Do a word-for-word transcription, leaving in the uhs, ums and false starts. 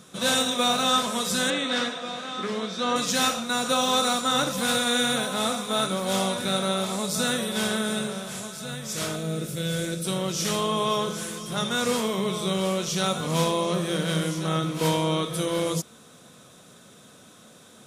دلبرم حسینه روز و شب ندارم حرفه اول و آخرم حسینه صرف تو شد همه روز و شبهای من با تو